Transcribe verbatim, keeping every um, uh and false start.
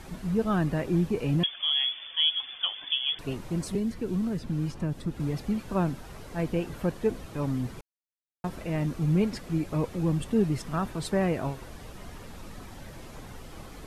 Iran, der ikke aner. Den svenske udenrigsminister Tobias Billström har i dag fordømt dommen. Straf er en umenneskelig og uomstødelig straf for Sverige og